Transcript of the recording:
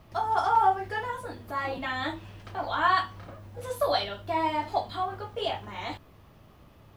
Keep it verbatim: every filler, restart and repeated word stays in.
เออเออมันก็น่าสนใจนะแต่ว่ามันจะสวยเหรอแกผมพ่อมันก็เปียกไหม